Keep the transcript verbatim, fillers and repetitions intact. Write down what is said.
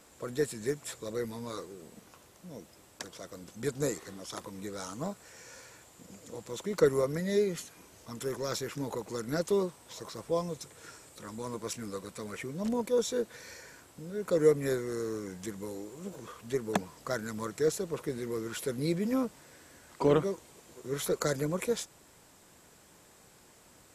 pradėti dirbti. Labai mama, nu, taip sakant, biednai, kaip mes sakom, gyveno. O paskui kariuomeniai, antroji klasė išmoko klarnetų, saksofonų, trombonų pas Mindaugą Tamošiūną mokiausi. Nu, kariuomenėje dirbau, nu, dirbau kariniam orkestrą, paskui dirbau virš tarnybinių. Kur? Virš kariniam orkestrą.